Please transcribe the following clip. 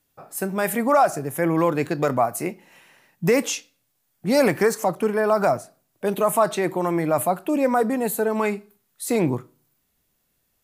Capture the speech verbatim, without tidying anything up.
sunt mai friguroase de felul lor decât bărbații, deci ele cresc facturile la gaz. Pentru a face economii la facturi e mai bine să rămâi singur.